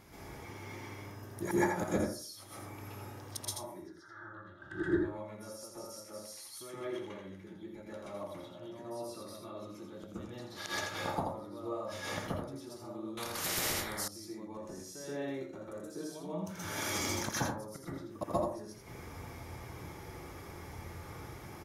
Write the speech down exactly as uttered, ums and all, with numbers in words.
Ja, that's obviously you know, I mean, that's, that's, that's straight away you can, you can get that off it. And you can also smell a little bit of mint off as well. Let me just have a look and see what they say about this one. Oh, it's pretty obvious.